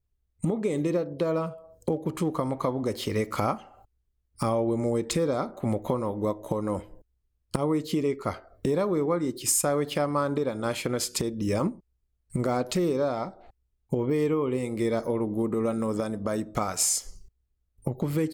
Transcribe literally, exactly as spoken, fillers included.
Mugendera ddala okutuuka mu kabuga Kireka, awo we muwetera ku mukono ogwa kkono. Awo eKireka era we wali ekisaawe kya Mandela National Stadium, ng'ate era obeera olengera oluguudo lwa Northern Bypass. Okuva